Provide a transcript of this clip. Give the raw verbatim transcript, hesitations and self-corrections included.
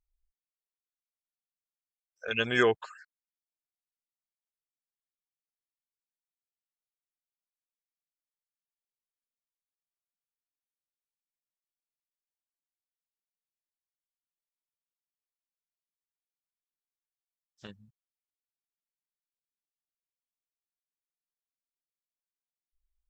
Önemi yok. Hı hı.